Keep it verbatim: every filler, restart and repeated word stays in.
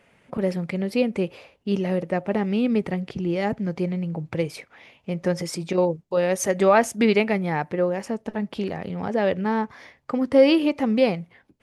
Corazón que no siente y la verdad para mí mi tranquilidad no tiene ningún precio. Entonces si yo voy a estar, yo voy a vivir engañada, pero voy a estar tranquila y no vas a ver nada, como te dije también.